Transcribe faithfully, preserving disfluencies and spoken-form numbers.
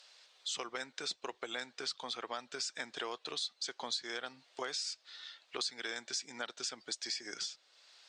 Solventes, propelentes, conservantes, entre otros, se consideran, pues, los ingredientes inertes en pesticidas.